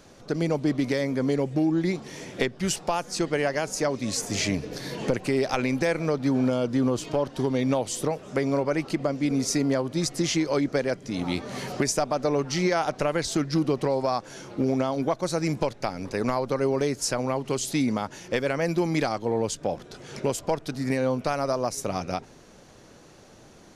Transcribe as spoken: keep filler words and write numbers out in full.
Meno baby gang, meno bulli e più spazio per i ragazzi autistici, perché all'interno di, un, di uno sport come il nostro vengono parecchi bambini semi-autistici o iperattivi. Questa patologia attraverso il judo trova una, un qualcosa di importante, un'autorevolezza, un'autostima, è veramente un miracolo lo sport, lo sport ti tiene lontana dalla strada.